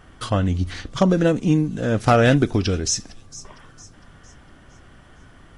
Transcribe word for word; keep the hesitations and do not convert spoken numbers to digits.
خانگی. میخوام ببینم این فرایند به کجا رسید.